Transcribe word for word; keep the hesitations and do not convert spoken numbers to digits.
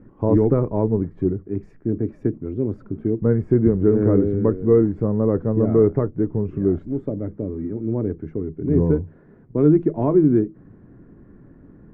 Hasta yok, almadık içeri. Eksikliğini pek hissetmiyoruz ama sıkıntı yok. Ben hissediyorum canım ee, kardeşim. Bak böyle insanlar arkandan ya, böyle tak diye konuşurlar işte. Musa Berkdağ numara yapıyor, şov yapıyor. Neyse. No. Bana dedi ki abi dedi